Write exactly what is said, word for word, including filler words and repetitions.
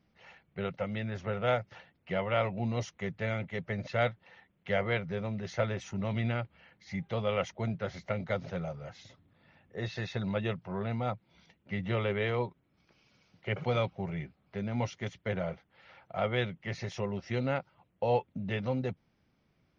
Pero también es verdad que habrá algunos que tengan que pensar que a ver de dónde sale su nómina si todas las cuentas están canceladas. Ese es el mayor problema que yo le veo que pueda ocurrir. Tenemos que esperar a ver qué se soluciona o de dónde